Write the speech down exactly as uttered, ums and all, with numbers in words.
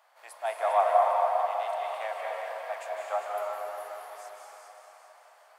This may go up, and you need to be careful, make sure you don't move.